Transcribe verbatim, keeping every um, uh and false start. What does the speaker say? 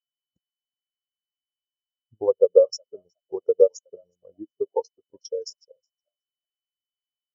Благодарственность, благодарственные молитвы после причастия.